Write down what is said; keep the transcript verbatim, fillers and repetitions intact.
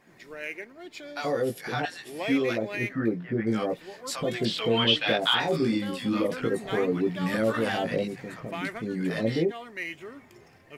Dragon Riches. How, oh, how does it feel like, like if you were giving up something so much that I believe you love to the core would never have anything come between you and it?